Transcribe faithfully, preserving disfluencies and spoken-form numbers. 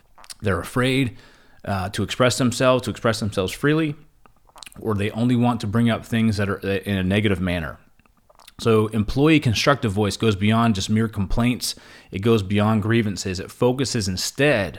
They're afraid uh, to express themselves, to express themselves freely, or they only want to bring up things that are in a negative manner. So employee constructive voice goes beyond just mere complaints. It goes beyond grievances. It focuses instead